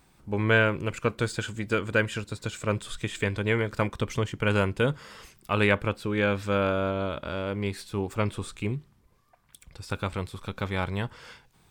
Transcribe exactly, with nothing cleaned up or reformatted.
Bo my, na przykład to jest też, wydaje mi się, że to jest też francuskie święto, nie wiem jak tam kto przynosi prezenty, ale ja pracuję w e, miejscu francuskim, to jest taka francuska kawiarnia